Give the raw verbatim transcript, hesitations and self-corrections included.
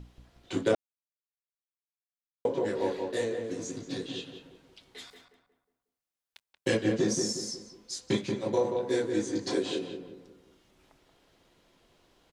To that about air visitation. And it is speaking about air visitation.